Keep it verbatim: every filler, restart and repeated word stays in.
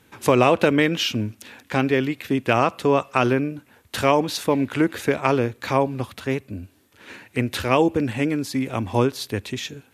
Vor lauter Menschen kann der Liquidator allen Traums vom Glück für alle kaum noch treten. In Trauben hängen sie am Holz der Tische.